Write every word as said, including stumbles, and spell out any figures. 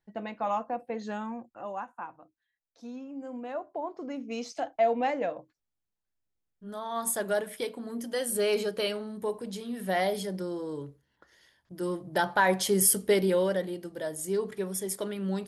também coloca feijão ou a fava, que no meu ponto de vista é o melhor. Nossa, agora eu fiquei com muito desejo. Eu tenho um pouco de inveja do, do- da parte superior ali do Brasil, porque vocês comem muito